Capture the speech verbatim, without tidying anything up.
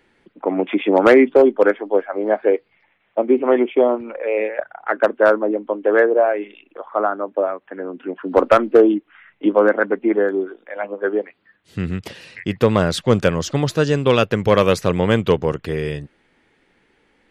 con muchísimo mérito, y por eso pues a mí me hace tantísima ilusión eh, acartearme allí en Pontevedra, y ojalá no pueda obtener un triunfo importante y, y poder repetir el, el año que viene. Uh-huh. Y Tomás, cuéntanos, ¿cómo está yendo la temporada hasta el momento? Porque